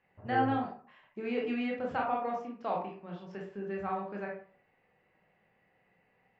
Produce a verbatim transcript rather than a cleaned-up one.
Não, não, eu ia eu ia passar para o próximo tópico, mas não sei se tens alguma coisa a